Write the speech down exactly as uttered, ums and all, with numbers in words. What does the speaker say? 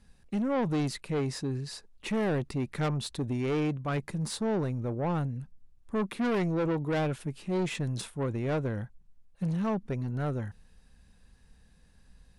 In all these cases, charity comes to the aid by consoling the one, procuring little gratifications for the other, and helping another.